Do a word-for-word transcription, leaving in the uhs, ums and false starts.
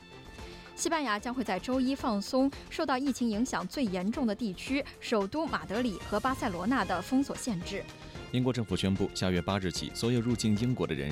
西班牙将会在周一放松受到疫情影响最严重的地区首都马德里和巴塞罗那的封锁限制。英国政府宣布，下月八日起，所有入境英国的人